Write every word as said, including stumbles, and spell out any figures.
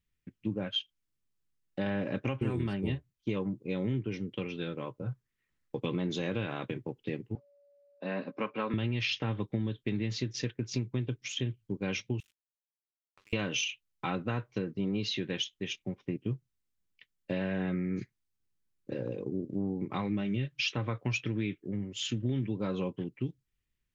do gás. Uh, a própria É isso, Alemanha, que é um, é um dos motores da Europa, ou pelo menos era há bem pouco tempo, uh, a própria Alemanha estava com uma dependência de cerca de cinquenta por cento do gás russo. Aliás, à data de início deste, deste conflito, um, uh, o- o- a Alemanha estava a construir um segundo gasoduto